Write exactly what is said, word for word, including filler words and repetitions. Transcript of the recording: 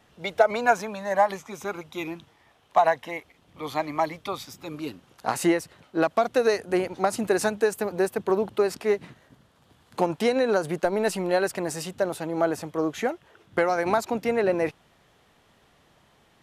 vitaminas y minerales que se requieren para que los animalitos estén bien. Así es. La parte de, de más interesante de este, de este producto es que contiene las vitaminas y minerales que necesitan los animales en producción, pero además contiene la energía